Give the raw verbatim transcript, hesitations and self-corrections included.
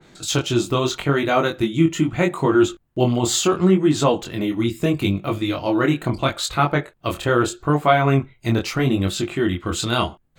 such as those carried out at the YouTube headquarters, will most certainly result in a rethinking of the already complex topic of terrorist profiling and the training of security personnel.